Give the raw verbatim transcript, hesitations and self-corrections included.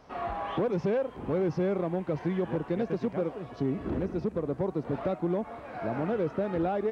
Puede ser, puede ser Ramón Castillo, porque en este super, sí, en este super deporte espectáculo, la moneda está en el aire.